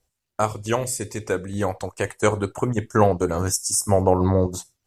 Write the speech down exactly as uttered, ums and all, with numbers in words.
Ardian s'est établi en tant qu'acteur de premier plan de l'investissement dans le monde.